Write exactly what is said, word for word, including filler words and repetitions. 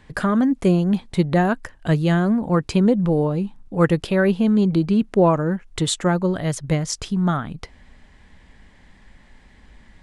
A common thing to duck a young or timid boy, or to carry him into deep water to struggle as best he might.